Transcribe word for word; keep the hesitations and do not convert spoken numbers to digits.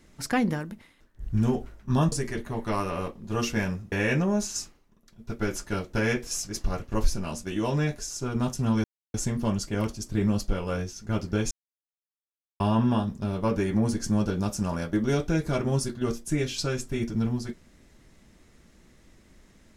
skaņdarbi? Nu, man cik ir kaut kā droši vien ēnos, tāpēc, ka tētis vispār profesionāls vijolnieks Nacionālajā simfoniskajā orķestrī nospēlējis gadu desmit. Mamma uh, vadīja mūzikas nodaļu Nacionālajā bibliotēkā, ar mūziku ļoti cieši saistīta un ar mūziku